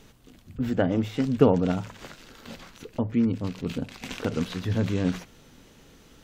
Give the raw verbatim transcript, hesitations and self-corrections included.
wydaje mi się dobra. Z opinii, o kurde, z kartą przedziurabiłem.